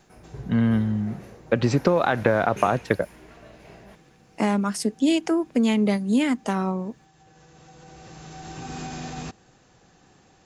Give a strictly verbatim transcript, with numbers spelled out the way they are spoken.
Mmm, di situ ada apa aja, Kak? Eee, maksudnya itu penyandangnya atau